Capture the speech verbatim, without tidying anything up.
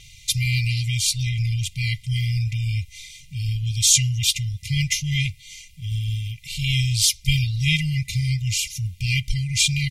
This man obviously, you know, his background uh, uh, with his service to our country. Uh, he has been a leader in Congress for bipartisan